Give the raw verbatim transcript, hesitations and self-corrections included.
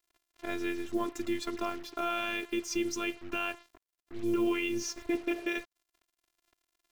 as it is wont to do sometimes. Uh, it seems like that noise